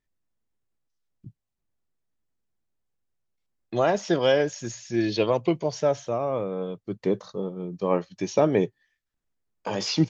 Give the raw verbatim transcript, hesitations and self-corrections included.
Ouais, c'est vrai, c'est, c'est- j'avais un peu pensé à ça, euh, peut-être, euh, de rajouter ça, mais euh, s'il me